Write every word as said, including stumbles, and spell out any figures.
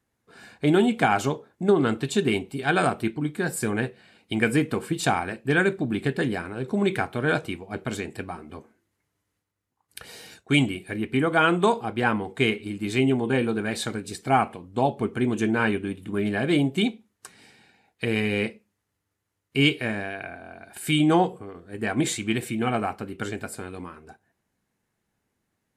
e in ogni caso non antecedenti alla data di pubblicazione in Gazzetta Ufficiale della Repubblica Italiana del comunicato relativo al presente bando. Quindi, riepilogando, abbiamo che il disegno modello deve essere registrato dopo il primo gennaio duemilaventi eh, e eh, fino, ed è ammissibile fino alla data di presentazione della domanda.